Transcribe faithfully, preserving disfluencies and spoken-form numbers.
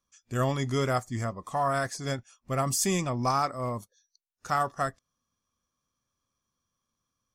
They're only good after you have a car accident, but I'm seeing a lot of chiropractic